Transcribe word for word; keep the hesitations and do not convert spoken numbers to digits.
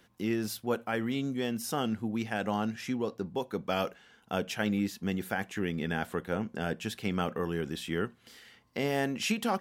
is what Irene Yuan Sun, who we had on, she wrote the book about uh, Chinese manufacturing in Africa. Uh, it just came out earlier this year. And she talked